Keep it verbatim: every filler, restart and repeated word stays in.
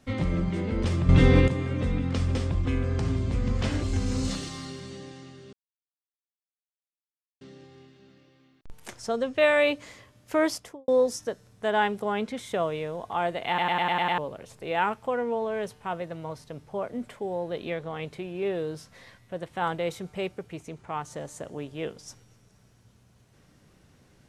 So the very first tools that, that I'm going to show you are the outer rulers. The outer quarter ruler is probably the most important tool that you're going to use for the foundation paper piecing process that we use.